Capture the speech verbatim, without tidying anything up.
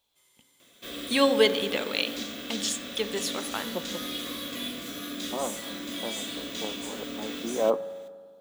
You'll win either way. I just give this for fun. Oh, I might be out.